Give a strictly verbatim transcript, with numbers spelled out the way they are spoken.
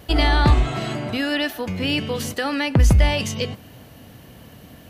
Now, beautiful people still make mistakes. It